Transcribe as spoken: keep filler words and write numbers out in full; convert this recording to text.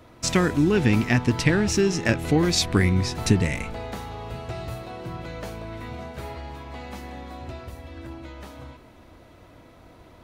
Start living at the terraces at Forest Springs today.